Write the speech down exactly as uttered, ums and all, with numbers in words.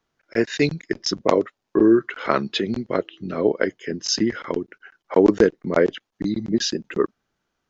I think it's about bird hunting, but now I can see how how that might be misinterpreted.